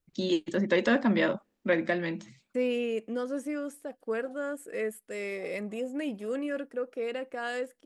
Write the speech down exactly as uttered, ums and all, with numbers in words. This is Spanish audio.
Quitos y todo, y todo ha cambiado radicalmente. Sí, no sé si vos te acuerdas, este, en Disney Junior creo que era cada vez